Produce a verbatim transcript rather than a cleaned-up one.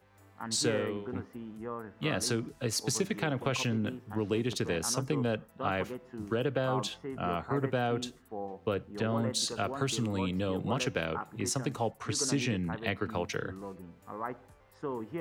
And so, here you're going to see your yeah, so a specific kind of question related to this, something that I've read about, uh, heard about, but don't uh, personally know much about, is something called precision agriculture. All right. So here